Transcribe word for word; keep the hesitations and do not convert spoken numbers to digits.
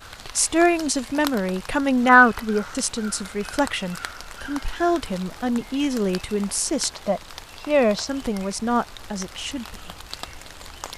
Stirrings of memory, coming now to the assistance of reflection, compelled him uneasily to insist that here something was not as it should be.